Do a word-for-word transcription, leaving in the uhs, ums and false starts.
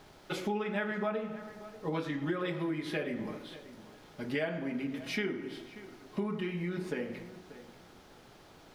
Was he fooling everybody? Or was he really who he said he was? Again, we need to choose. Who do you think